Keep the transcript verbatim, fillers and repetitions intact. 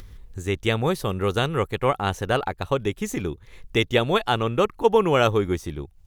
যেতিয়া মই চন্দ্ৰযান ৰকেটৰ আঁচ এডাল আকাশত দেখিছিলোঁ তেতিয়া মই আনন্দত ক'ব নোৱাৰা হৈ গৈছিলোঁ।